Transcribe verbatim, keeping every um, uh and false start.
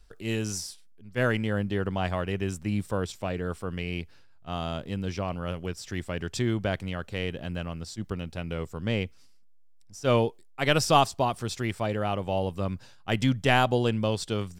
is very near and dear to my heart. It is the first fighter for me uh, in the genre, with Street Fighter two back in the arcade and then on the Super Nintendo for me. So I got a soft spot for Street Fighter out of all of them. I do dabble in most of